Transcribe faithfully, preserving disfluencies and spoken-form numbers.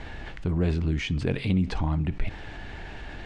the resolutions at any time depending